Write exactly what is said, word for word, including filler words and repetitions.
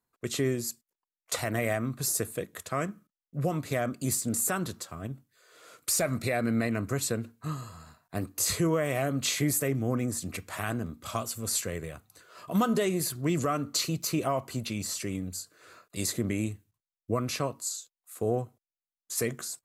which is ten a.m. Pacific time, one p.m. Eastern Standard Time, seven p.m. in mainland Britain, and two a.m. Tuesday mornings in Japan and parts of Australia. On Mondays, we run T T R P G streams. These can be one-shots, four, six,